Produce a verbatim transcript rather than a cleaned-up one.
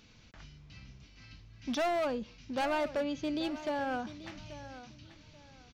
Джой, давай повеселимся!